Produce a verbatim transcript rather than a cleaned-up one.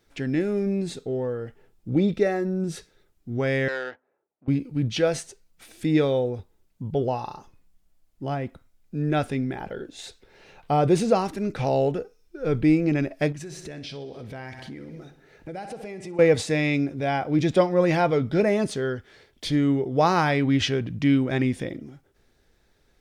afternoons or weekends where we we just feel blah, like nothing matters. Uh, this is often called uh, being in an existential vacuum. Now, that's a fancy way of saying that we just don't really have a good answer to why we should do anything.